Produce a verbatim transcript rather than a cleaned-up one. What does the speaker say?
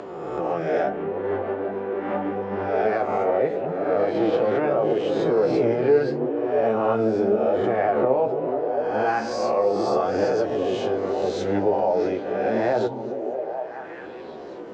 Oh, yeah. I have my wife, uh, two children, of which two are teenagers, and one's a two-and-a-half-year-old. Max, our oldest son, has a condition called cerebral palsy, and it has a